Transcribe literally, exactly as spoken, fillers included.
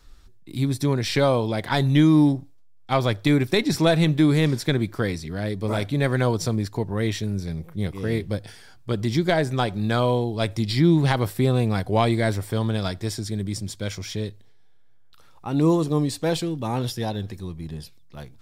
he was doing a show. Like I knew, I was like, dude, if they just let him do him, it's going to be crazy. Right. But right. like, you never know with some of these corporations and, you know, create, yeah. but, but did you guys like know, like, did you have a feeling like while you guys were filming it, like this is going to be some special shit? I knew it was going to be special, but honestly, I didn't think it would be this. Like,